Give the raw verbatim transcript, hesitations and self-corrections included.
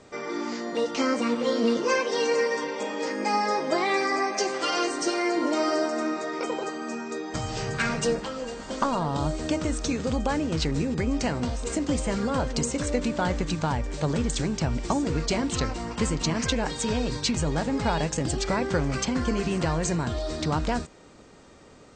Because I really love you, the world just has to know. I'll do anything. Aw, get this cute little bunny as your new ringtone. Simply send love to six five five five five, the latest ringtone only with Jamster. Visit jamster dot c a, choose eleven products, and subscribe for only ten Canadian dollars a month. To opt out,